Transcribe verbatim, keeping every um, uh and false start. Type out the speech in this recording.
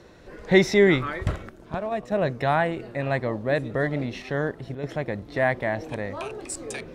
Hey Siri, how do I tell a guy in like a red burgundy shirt he looks like a jackass today?